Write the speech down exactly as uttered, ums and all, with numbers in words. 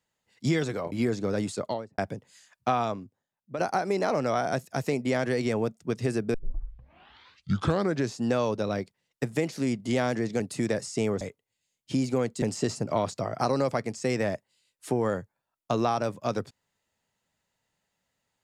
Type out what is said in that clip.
Years ago, years ago, that used to always happen. Um, but I, I mean, I don't know. I I think DeAndre, again, with, with his ability, you kind of just know that, like, eventually DeAndre is going to that scene where like, he's going to consistent all-star. I don't know if I can say that for a lot of other